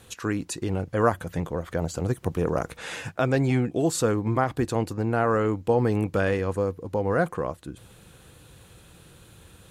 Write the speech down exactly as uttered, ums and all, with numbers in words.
street in Iraq, I think, or Afghanistan. I think probably Iraq. And then you also map it onto the narrow bombing bay of a, a bomber aircraft.